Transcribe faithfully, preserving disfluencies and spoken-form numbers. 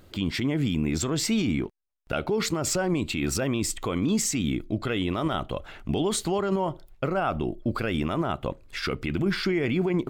– кінчення війни з Росією. Також на саміті замість комісії Україна-НАТО було створено Раду Україна-НАТО, що підвищує рівень